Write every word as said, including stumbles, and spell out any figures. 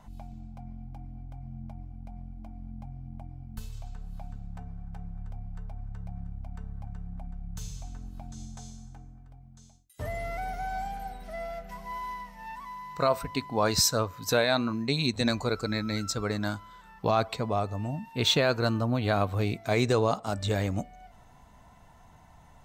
Prophetic voice of Zion నుండి ఈ దినం కొరకు నిర్ణయించబడిన వాక్య భాగము యెషయా గ్రంథము యాభై ఐదవ అధ్యాయము.